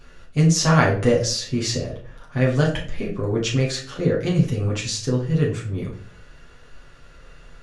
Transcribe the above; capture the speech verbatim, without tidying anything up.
"Inside this," he said, "I have left a paper which makes clear anything which is still hidden from you."